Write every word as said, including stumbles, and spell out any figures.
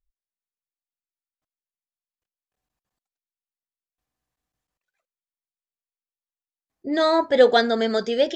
No, pero cuando me motivé, que